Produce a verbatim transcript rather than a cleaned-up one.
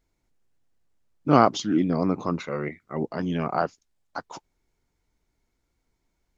No, absolutely not. On the contrary, I, and you know, I've I,